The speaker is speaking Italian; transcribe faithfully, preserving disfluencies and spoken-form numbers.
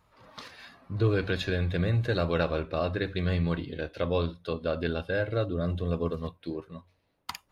Dove precedentemente lavorava il padre prima di morire, travolto da della terra durante un lavoro notturno.